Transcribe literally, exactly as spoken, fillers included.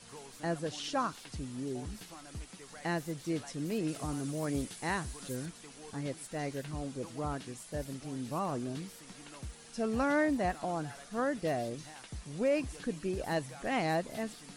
as a shock to you, as it did to me on the morning after I had staggered home with Roger's seventeen volumes, to learn that on her day, wigs could be as bad as